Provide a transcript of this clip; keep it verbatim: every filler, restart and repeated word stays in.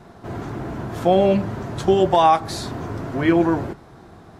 foam toolbox wielder